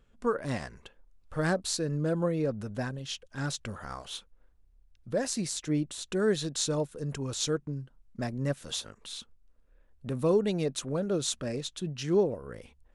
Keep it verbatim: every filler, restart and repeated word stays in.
and, perhaps in memory of the vanished Astor House, Vesey Street stirs itself into a certain magnificence, devoting its window space to jewelry